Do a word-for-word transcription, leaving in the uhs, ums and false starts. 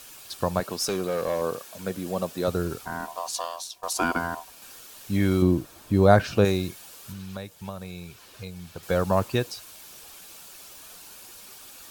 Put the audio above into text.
It's from Michael Saylor or maybe one of the other. And this is Rosanna. You you actually make money in the bear market.